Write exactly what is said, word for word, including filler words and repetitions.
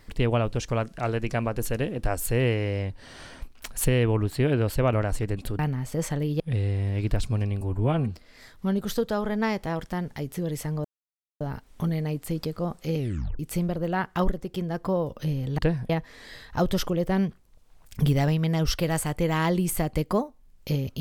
urte igual autoeskola aldetikan batez ere, eta ze, ze evoluzio edo ze valorazio etentzut. Ganaz, ez, alegia. E, egitasmonen inguruan. Bueno, nik uste dut aurrena eta hortan aitzi behar izango da, honen aitzeiteko, e, itzein berdela aurretik indako e, la, autoeskoletan gidabaimena euskeraz atera ahal izateko, e,